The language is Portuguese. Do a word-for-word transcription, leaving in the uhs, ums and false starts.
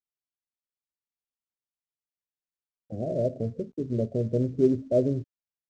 Ah, é, com certeza, né? Contando que eles fazem